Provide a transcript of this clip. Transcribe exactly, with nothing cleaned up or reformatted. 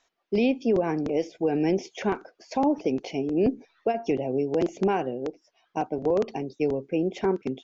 Lithuania's women's track cycling team regularly wins medals at the World and European Championships.